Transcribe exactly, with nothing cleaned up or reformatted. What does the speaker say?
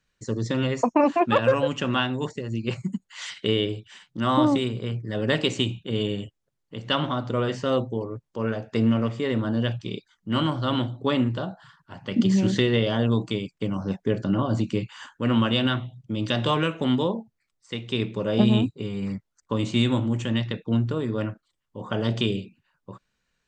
solución es, me agarró mucho más angustia, así que eh, no, sí, eh, la verdad que sí, eh, estamos atravesados por, por la tecnología de maneras que no nos damos cuenta hasta que Ujú. sucede algo que, que nos despierta, ¿no? Así que, bueno, Mariana, me encantó hablar con vos, sé que por ahí Ujú. eh, coincidimos mucho en este punto y bueno, ojalá que